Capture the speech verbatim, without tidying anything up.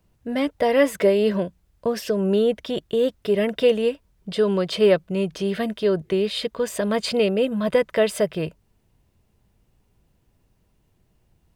मैं तरस गई हूँ उस उम्मीद की एक किरण के लिए जो मुझे अपने जीवन के उद्देश्य को समझने में मदद कर सके।